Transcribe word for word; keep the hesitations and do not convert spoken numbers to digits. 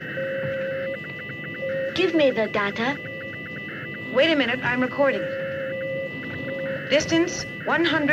Give me the data. Wait a minute, I'm recording. Distance one hundred.